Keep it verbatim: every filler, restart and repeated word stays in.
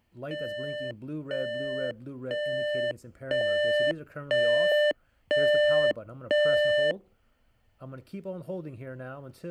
light that's blinking blue, red, blue, red, blue, red, indicating it's in pairing mode. Okay, so these are currently off. Here's the power button. I'm going to press and hold. I'm going to keep on holding here now until